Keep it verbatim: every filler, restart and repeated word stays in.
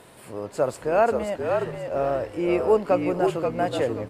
в царской армии, и он как бы наш начальник.